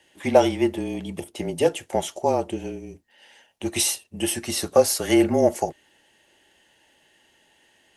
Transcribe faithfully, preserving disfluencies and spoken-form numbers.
Depuis l'arrivée de Liberté Média, tu penses quoi de de que de ce qui se passe réellement en forme?